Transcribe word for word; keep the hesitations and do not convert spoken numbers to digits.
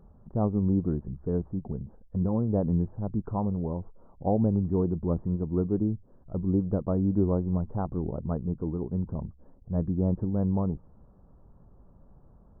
thousand levers in fair sequence, and knowing that in this happy commonwealth all men enjoy the blessings of liberty, I believed that by utilizing my capital I might make a little income, and I began to lend money.